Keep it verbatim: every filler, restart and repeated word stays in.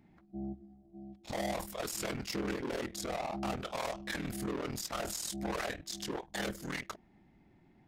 Half a century later, and our influence has spread to every